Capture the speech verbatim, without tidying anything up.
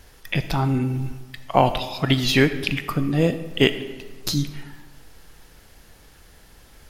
est un ordre religieux qu'il connaît et qui